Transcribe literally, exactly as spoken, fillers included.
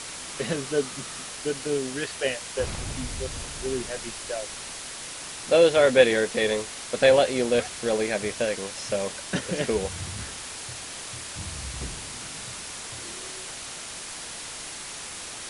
the, the the wristbands that lift really heavy stuff. Those are a bit irritating, but they let you lift really heavy things, so it's cool.